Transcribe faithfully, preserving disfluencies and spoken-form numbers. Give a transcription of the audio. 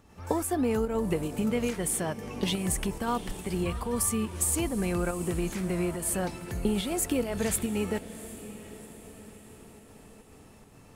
osem evrov devetindevetdeset, ženski top, trije kosi, sedem evrov devetindevetdeset in ženski rebrasti neder